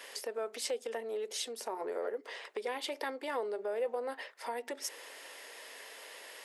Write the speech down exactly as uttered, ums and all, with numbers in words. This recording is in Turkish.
İşte böyle bir şekilde hani iletişim sağlıyorum. Ve gerçekten bir anda böyle bana farklı bir